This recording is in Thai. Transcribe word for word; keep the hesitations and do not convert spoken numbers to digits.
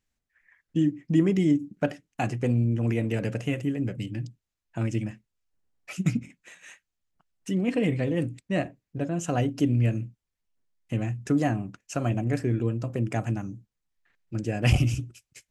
ดีดีไม่ดีประเทศอาจจะเป็นโรงเรียนเดียวในประเทศที่เล่นแบบนี้นะเอาจริงๆนะจริงไม่เคยเห็นใครเล่นเนี่ยแล้วก็สไลด์กินเงินเห็นไหมทุกอย่างสมัยนั้นก็คือล้วนต้องเป็นการพนันมันจะได้